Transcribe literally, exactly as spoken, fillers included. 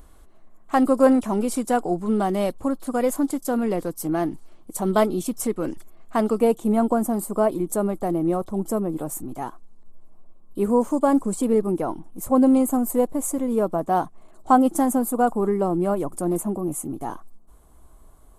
한국은 경기 시작 오 분 만에 포르투갈에 선취점을 내줬지만 전반 이십칠 분 한국의 김영권 선수가 일 점을 따내며 동점을 이뤘습니다. 이후 후반 구십일 분경 손흥민 선수의 패스를 이어받아 황희찬 선수가 골을 넣으며 역전에 성공했습니다.